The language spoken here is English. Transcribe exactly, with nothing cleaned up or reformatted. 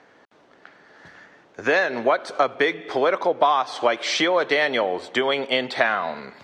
Then what's a big political boss like Sheila Daniels doing in town?